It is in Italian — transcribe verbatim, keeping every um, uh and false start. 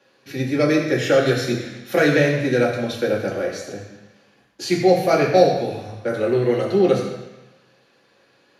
definitivamente sciogliersi fra i venti dell'atmosfera terrestre. Si può fare poco per la loro natura,